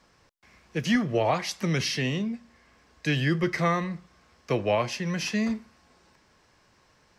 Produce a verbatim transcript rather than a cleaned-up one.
If you wash the machine, do you become the washing machine?